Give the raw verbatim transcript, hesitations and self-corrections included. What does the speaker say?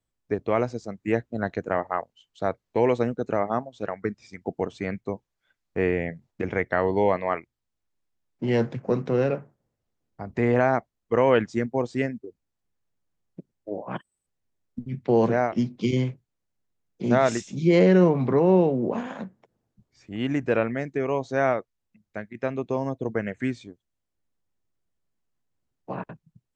de todas las cesantías en las que trabajamos. O sea, todos los años que trabajamos será un veinticinco por ciento eh, del recaudo anual. ¿Y antes cuánto era? Antes era, bro, el cien por ciento. What? ¿Y O por sea, y qué o sea, li- hicieron, bro? What? sí, literalmente, bro, o sea, están quitando todos nuestros beneficios. What?